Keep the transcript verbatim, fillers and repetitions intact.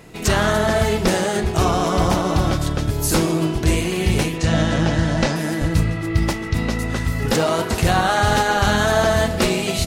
Deinen Ort zum Beten, dort kann